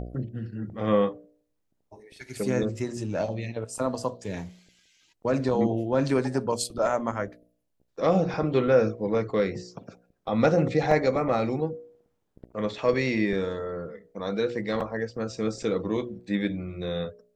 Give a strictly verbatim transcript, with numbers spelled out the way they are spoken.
اه. مش فاكر فيها كمل. ديتيلز اللي قوي يعني، بس انا انبسطت يعني. والدي ووالدي ووالدتي اتبسطوا، ده اهم حاجه. اه الحمد لله والله كويس. عامة في حاجة بقى معلومة. أنا أصحابي آه، كان عندنا في الجامعة حاجة اسمها سيمستر أبرود دي. بن